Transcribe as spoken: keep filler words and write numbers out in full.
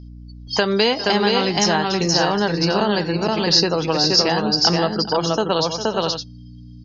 També hem analitzat fins a on arriba la identificació dels valencians amb la proposta de les